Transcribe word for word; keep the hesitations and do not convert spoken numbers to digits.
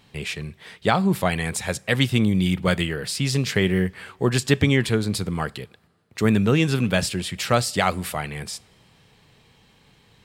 Nation, Yahoo Finance has everything you need, whether you're a seasoned trader or just dipping your toes into the market. Join the millions of investors who trust Yahoo Finance.